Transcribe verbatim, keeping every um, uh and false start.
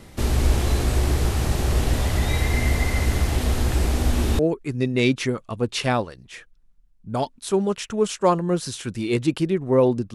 More in the nature of a challenge, not so much to astronomers as to the educated world.